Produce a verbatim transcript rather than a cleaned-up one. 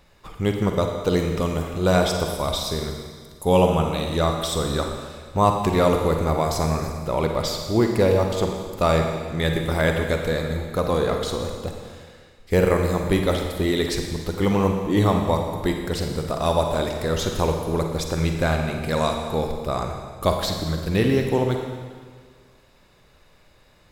Nyt mä kattelin ton Last of Usin kolmannen jakson ja mä ajattelin alkuun, että mä vaan sanon, että olipas huikea jakso, tai mietin vähän etukäteen niin kun katoin jaksoa, että kerron ihan pikaset fiilikset, mutta kyllä mun on ihan pakko pikkasen tätä avata, eli jos et halua kuulla tästä mitään, niin kelaa kohtaan kaksikymmentäneljä kolme.